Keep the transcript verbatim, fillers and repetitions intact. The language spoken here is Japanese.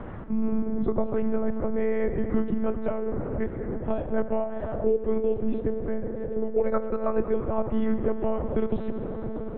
うーん、ちょっと浅いんじゃないですかねっていう空気になっちゃうんですけど、はい、やっぱオープンオープンにしてもね、もうこれが好きなんですよさっていう、やっぱするとし